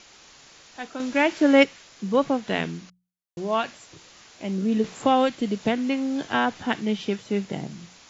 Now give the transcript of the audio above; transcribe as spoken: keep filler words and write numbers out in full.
I congratulate both of them on the awards and we look forward to deepening our partnerships with them.